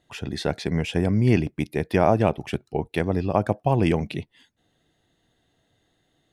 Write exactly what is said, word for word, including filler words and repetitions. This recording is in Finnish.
lisäksi myös heidän mielipiteet ja ajatukset poikkeaa välillä aika paljonkin.